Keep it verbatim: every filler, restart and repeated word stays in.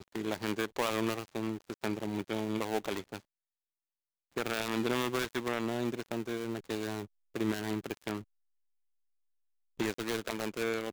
y la gente por alguna razón se centra mucho en los vocalistas, que realmente no me pareció para nada interesante en aquella primera impresión. Y eso que el cantante